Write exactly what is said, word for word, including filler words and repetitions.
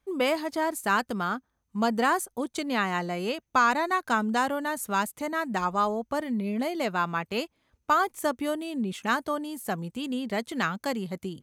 બે હજાર સાતમાં, મદ્રાસ ઉચ્ચ ન્યાયાલયે પારાના કામદારોના સ્વાસ્થ્યના દાવાઓ પર નિર્ણય લેવા માટે પાંચ સભ્યોની નિષ્ણાતોની સમિતિની રચના કરી હતી.